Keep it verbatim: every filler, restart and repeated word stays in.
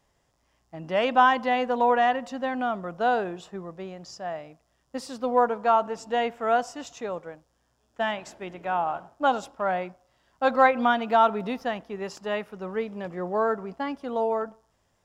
And day by day the Lord added to their number those who were being saved. This is the word of God this day for us, His children. Thanks be to God. Let us pray. O great and mighty God, we do thank You this day for the reading of Your word. We thank You, Lord,